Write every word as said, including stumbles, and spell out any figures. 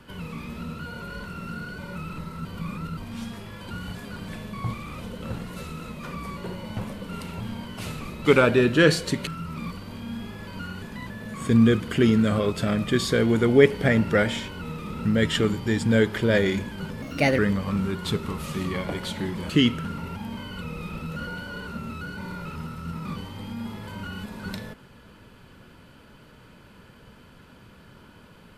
Good idea just to the nib clean the whole time, just so with a wet paintbrush, and make sure that there's no clay gathering on the tip of the uh, extruder. Keep